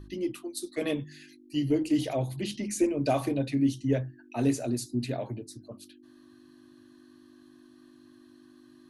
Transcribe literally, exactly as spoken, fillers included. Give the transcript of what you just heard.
Dinge tun zu können, die wirklich auch wichtig sind und dafür natürlich dir alles, alles Gute auch in der Zukunft.